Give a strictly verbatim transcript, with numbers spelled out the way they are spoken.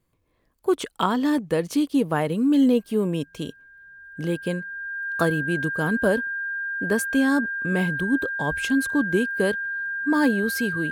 کچھ اعلی درجے کی وائرنگ ملنے کی امید تھی، لیکن قریبی دکان پر دستیاب محدود آپشنز کو دیکھ کر مایوسی ہوئی۔